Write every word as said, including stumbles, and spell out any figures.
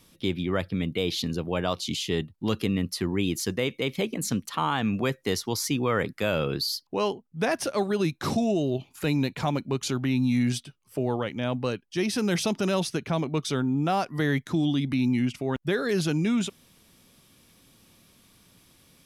give you recommendations of what else you should look in to read. So they've, they've taken some time with this. We'll see where it goes. Well, that's a really cool thing that comic books are being used for right now. But Jason, there's something else that comic books are not very coolly being used for. There is a news